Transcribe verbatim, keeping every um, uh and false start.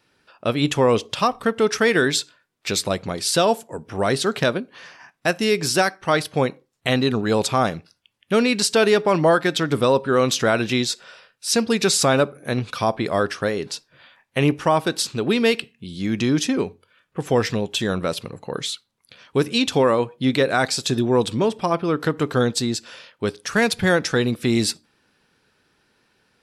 of eToro's top crypto traders, just like myself or Bryce or Kevin, at the exact price point and in real time. No need to study up on markets or develop your own strategies. Simply just sign up and copy our trades. Any profits that we make, you do too. Proportional to your investment, of course. With eToro, you get access to the world's most popular cryptocurrencies with transparent trading fees,